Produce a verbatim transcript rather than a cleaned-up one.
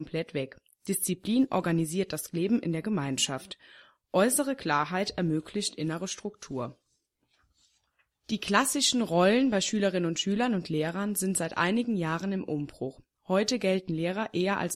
komplett weg. Disziplin organisiert das Leben in der Gemeinschaft. Äußere Klarheit ermöglicht innere Struktur. Die klassischen Rollen bei Schülerinnen und Schülern und Lehrern sind seit einigen Jahren im Umbruch. Heute gelten Lehrer eher als